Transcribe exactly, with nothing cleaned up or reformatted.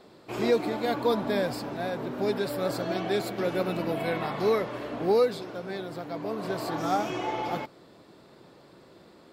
E o que, que acontece, né? Depois desse lançamento desse programa do governador, hoje também nós acabamos de assinar a